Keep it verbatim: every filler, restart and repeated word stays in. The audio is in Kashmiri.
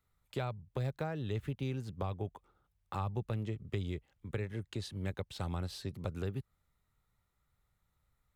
کیٛاہ بہٕ ہیٚکا لیٖفی ٹیلز باغُک آبہٕ پنٛبچھ بییٚہِ بریٚنڑ کِس میکَپ سامانس سۭتۍ بدلٲوَتھ؟